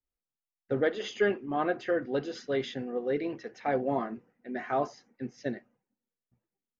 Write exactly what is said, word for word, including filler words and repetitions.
The registrant monitored legislation relating to Taiwan in the House and Senate.